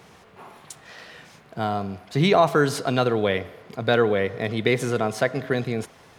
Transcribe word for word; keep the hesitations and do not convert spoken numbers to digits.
Um, so he offers another way, a better way, and he bases it on Second Corinthians